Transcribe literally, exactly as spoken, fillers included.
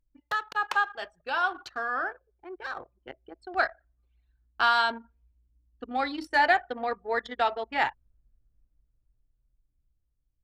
Up, up, up, let's go, turn, and go. Get, get to work. Um, the more you set up, the more bored your dog will get.